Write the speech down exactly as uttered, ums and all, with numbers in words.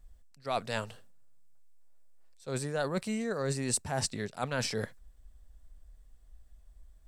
drop down. So is he that rookie year or is he this past year's? I'm not sure.